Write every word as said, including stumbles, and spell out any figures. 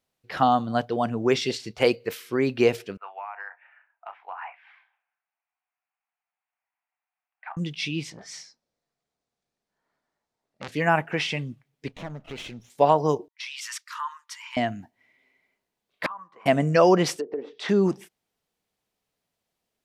come and let the one who wishes to take the free gift of the water of life. Come to Jesus. If you're not a Christian, become a Christian. Follow Jesus. Come to him. Come to him. And notice that there's two